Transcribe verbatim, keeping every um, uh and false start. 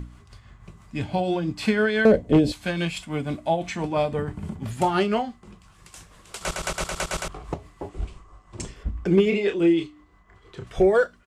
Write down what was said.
The whole interior is finished with an ultra leather vinyl. Immediately to port,